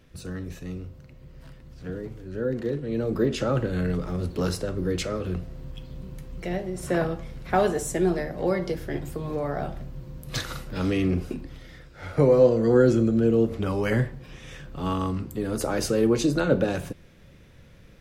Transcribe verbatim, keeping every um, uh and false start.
Is there anything? Very, very good. You know, great childhood. I was blessed to have a great childhood. Good. So, how is it similar or different from Aurora? I mean, well, Aurora's in the middle of nowhere. Um, you know, it's isolated, which is not a bad thing.